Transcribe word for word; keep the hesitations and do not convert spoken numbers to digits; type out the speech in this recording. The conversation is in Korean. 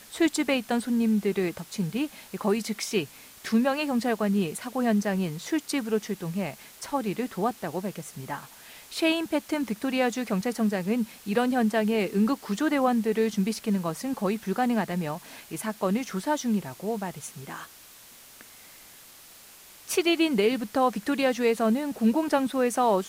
술집에 있던 손님들을 덮친 뒤 거의 즉시 두 명의 경찰관이 사고 현장인 술집으로 출동해 처리를 도왔다고 밝혔습니다. 셰인 패튼 빅토리아주 경찰청장은 이런 현장에 응급구조대원들을 준비시키는 것은 거의 불가능하다며 이 사건을 조사 중이라고 말했습니다. 칠 일인 내일부터 빅토리아주에서는 공공장소에서